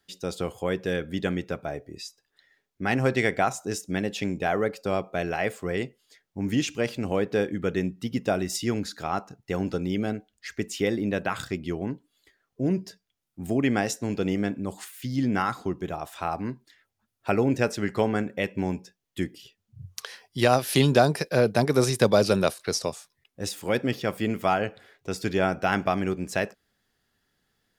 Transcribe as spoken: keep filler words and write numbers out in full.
dass du auch heute wieder mit dabei bist. Mein heutiger Gast ist Managing Director bei Liferay und wir sprechen heute über den Digitalisierungsgrad der Unternehmen, speziell in der Dachregion und wo die meisten Unternehmen noch viel Nachholbedarf haben. Hallo und herzlich willkommen, Edmund Dück. Ja, vielen Dank. Äh, danke, dass ich dabei sein darf, Christoph. Es freut mich auf jeden Fall, dass du dir da ein paar Minuten Zeit